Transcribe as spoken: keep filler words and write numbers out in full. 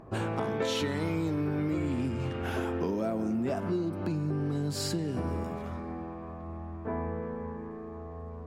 unchain me, or I will never be myself.